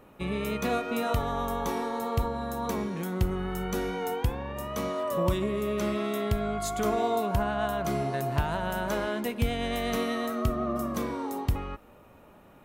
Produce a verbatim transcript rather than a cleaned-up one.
Way up yonder, we'll stroll hand in hand again.